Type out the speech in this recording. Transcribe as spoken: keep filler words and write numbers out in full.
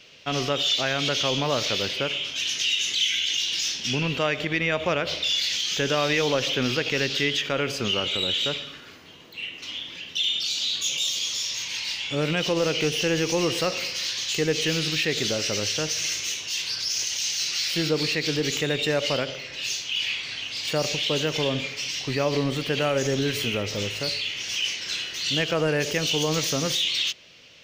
Ayağınızda, ayağında kalmalı arkadaşlar. Bunun takibini yaparak tedaviye ulaştığınızda kelepçeyi çıkarırsınız arkadaşlar. Örnek olarak gösterecek olursak kelepçemiz bu şekilde arkadaşlar. Siz de bu şekilde bir kelepçe yaparak çarpık bacak olan yavrunuzu tedavi edebilirsiniz arkadaşlar. Ne kadar erken kullanırsanız